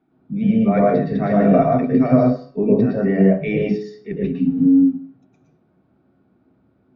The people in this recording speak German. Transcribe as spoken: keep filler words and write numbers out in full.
wie weite Teile Afrikas unter der AIDS-Epidemie.